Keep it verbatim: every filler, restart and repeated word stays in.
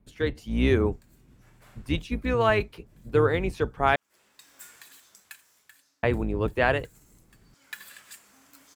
straight to you. Did you feel like there were any surprise when you looked at it?